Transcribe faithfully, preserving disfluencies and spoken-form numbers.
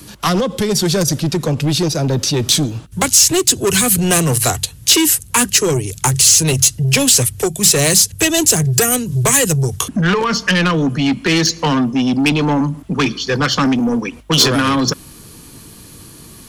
are not paying social security contributions under tier two. But S N I T would have none of that. Chief Actuary at S N I T, Joseph Poku, says payments are done by the book. Lowest earner will be based on the minimum wage, the national minimum wage, which right. is now